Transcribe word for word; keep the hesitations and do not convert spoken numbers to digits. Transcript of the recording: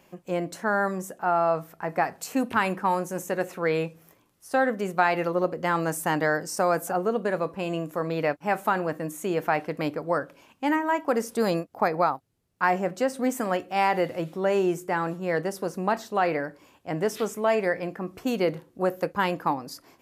In terms of, I've got two pine cones instead of three, sort of divided a little bit down the center, so it's a little bit of a painting for me to have fun with and see if I could make it work. And I like what it's doing quite well. I have just recently added a glaze down here. This was much lighter, and this was lighter and competed with the pine cones.